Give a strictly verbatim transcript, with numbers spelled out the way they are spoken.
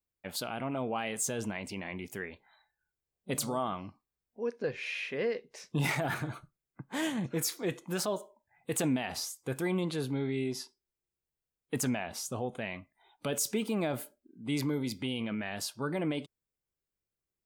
So I don't know why it says nineteen ninety-three. It's wrong. What the shit? Yeah. it's it, this whole it's a mess. The Three Ninjas movies, it's a mess, the whole thing. But speaking of these movies being a mess, we're going to make